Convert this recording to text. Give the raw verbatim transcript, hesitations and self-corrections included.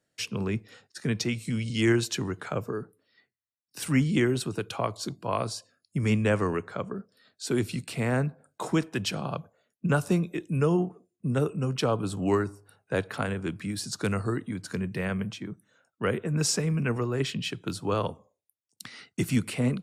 emotionally. It's going to take you years to recover. Three years with a toxic boss, you may never recover. So if you can, quit the job. Nothing, no, no, no job is worth that kind of abuse. It's going to hurt you. It's going to damage you, right? And the same in a relationship as well. If you can't